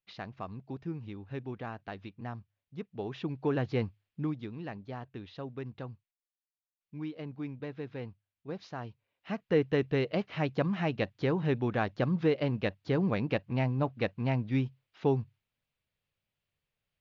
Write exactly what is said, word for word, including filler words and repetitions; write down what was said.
sản phẩm của thương hiệu Hebora tại Việt Nam, giúp bổ sung collagen, nuôi dưỡng làn da từ sâu bên trong. Nguyen Nguyen bê vê vê en, website h t t p s hai chấm hai gạch chéo hebora chấm v n gạch chéo ngoãn gạch ngang ngọc gạch ngang duy, phone